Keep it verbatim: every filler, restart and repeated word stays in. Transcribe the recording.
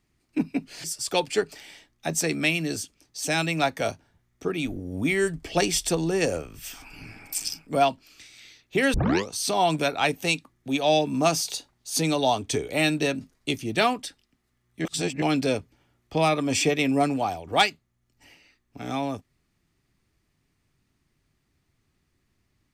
Sculpture. I'd say Maine is sounding like a pretty weird place to live. Well, here's a song that I think we all must sing along to. And um, if you don't, you're just going to pull out a machete and run wild, right? Well,